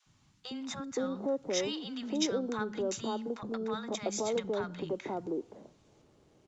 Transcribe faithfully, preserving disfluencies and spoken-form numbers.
In total, In total three individual publicly apologized to the public.